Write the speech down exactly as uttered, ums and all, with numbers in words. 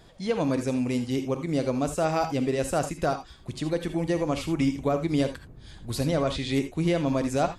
yiyamamariza mu murenge wa Rwimiyaga mu masaha ya mbere ya saa sita ku kibuga cy'urwunge rw'amashuri rwa Rwimiyaga. Gusa ntiyabashije kuhiyamamariza